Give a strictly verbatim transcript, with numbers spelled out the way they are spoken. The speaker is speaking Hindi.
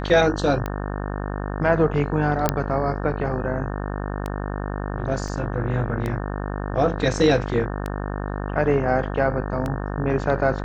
क्या हाल चाल। मैं तो ठीक हूँ यार। आप बताओ आपका क्या हो रहा है। बस सब बढ़िया बढ़िया। और कैसे याद किया। अरे यार क्या बताऊँ, मेरे साथ आज